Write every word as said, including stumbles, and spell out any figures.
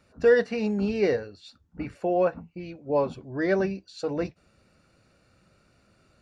thirteen years before he was really selected.